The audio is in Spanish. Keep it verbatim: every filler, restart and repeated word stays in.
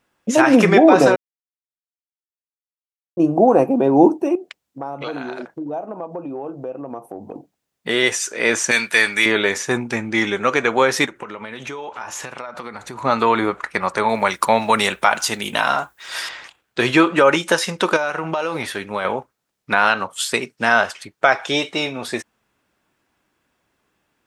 ¿Y sabes qué me pasa? Ninguna que me guste, más claro. voleibol. Jugarlo más voleibol, verlo más fútbol. Es, es entendible, es entendible. No, que te puedo decir, por lo menos yo hace rato que no estoy jugando voleibol porque no tengo como el combo, ni el parche, ni nada. Entonces yo, yo ahorita siento que agarro un balón y soy nuevo. Nada, no sé, nada, estoy paquete, no sé.